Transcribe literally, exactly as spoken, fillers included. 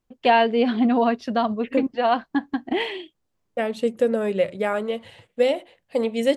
geldi yani o açıdan bakınca. Gerçekten öyle. Yani ve hani vize